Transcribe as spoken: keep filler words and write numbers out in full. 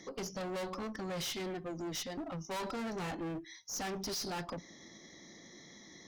is the local Galician evolution of Vulgar Latin Sanctus Laco.